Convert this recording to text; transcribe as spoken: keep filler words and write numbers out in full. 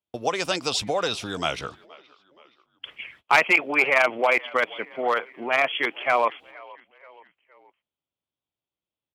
What do you think the support is for your measure? I think we have widespread support. Last year, California